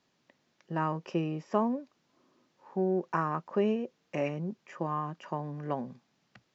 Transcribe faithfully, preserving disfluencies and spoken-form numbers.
Low Kway Song Hoo Ah Kay and Chua Chong Long